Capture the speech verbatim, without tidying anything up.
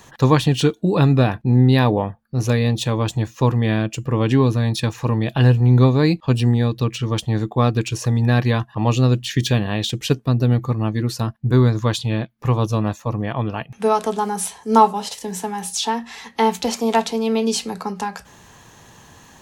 to właśnie czy U M B miało zajęcia właśnie w formie, czy prowadziło zajęcia w formie e-learningowej. Chodzi mi o to, czy właśnie wykłady, czy seminaria, a może nawet ćwiczenia jeszcze przed pandemią koronawirusa były właśnie prowadzone w formie online. Była to dla nas nowość w tym semestrze. Wcześniej raczej nie mieliśmy kontaktu